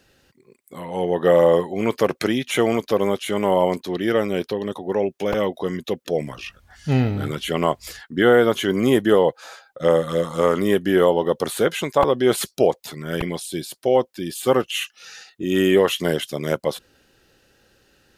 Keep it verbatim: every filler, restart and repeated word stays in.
ovoga, unutar priče, unutar, znači, ono, avanturiranja i tog nekog roleplaya u kojem mi to pomaže. Mm. Znači, ono, bio je, znači, nije bio, uh, uh, nije bio ovoga perception, tada bio je spot, ne, imao si spot i search i još nešto, ne, pa